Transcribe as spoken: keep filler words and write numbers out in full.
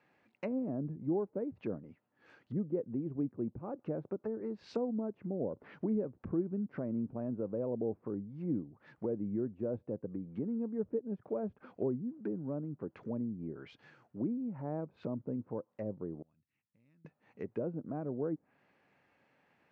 and your faith journey. You get these weekly podcasts, but there is so much more. We have proven training plans available for you, whether you're just at the beginning of your fitness quest or you've been running for twenty years. We have something for everyone, and it doesn't matter where